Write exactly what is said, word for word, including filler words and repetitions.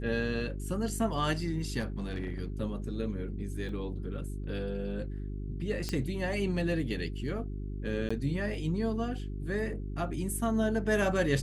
Ee, sanırsam acil iniş yapmaları gerekiyordu. Tam hatırlamıyorum. İzleyeli oldu biraz. Ee, bir şey dünyaya inmeleri gerekiyor. Ee, dünyaya iniyorlar ve abi insanlarla beraber